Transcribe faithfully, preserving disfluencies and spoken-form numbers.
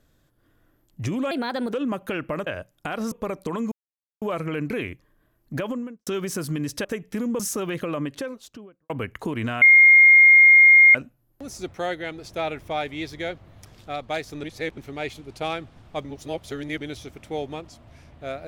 ஜூலை மாதம் முதல் மக்கள் பணத்தை அரசு பெற தொடங்குவார்கள் என்று கவர்மெண்ட் சர்வீசஸ் மினிஸ்டர் திரும்ப சேவைகள் அமைச்சர் ஸ்டூவர்ட் ராபர்ட் கூறினார். This is a program that started five years ago uh, based on the information at the time. I've been an officer in the minister for twelve months. Uh,